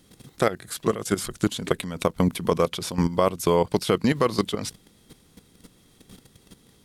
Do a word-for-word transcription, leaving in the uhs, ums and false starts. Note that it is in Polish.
Tak, eksploracja jest faktycznie takim etapem, gdzie badacze są bardzo potrzebni, bardzo często